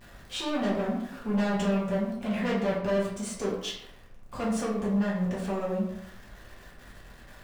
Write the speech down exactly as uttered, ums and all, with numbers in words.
She and Evan, who now joined them and heard their birth to stitch, consoled the nun the following.